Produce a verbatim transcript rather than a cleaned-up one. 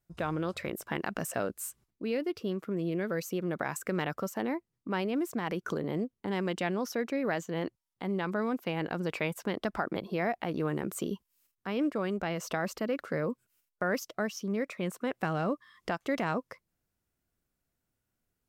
abdominal transplant episodes. We are the team from the University of Nebraska Medical Center. My name is Maddie Clunan, and I'm a general surgery resident and number one fan of the transplant department here at U N M C. I am joined by a star-studded crew. First, our senior transplant fellow, Doctor Dauk.